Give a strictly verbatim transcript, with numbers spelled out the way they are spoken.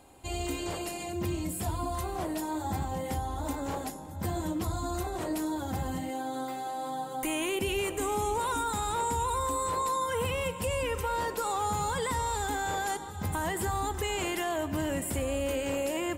से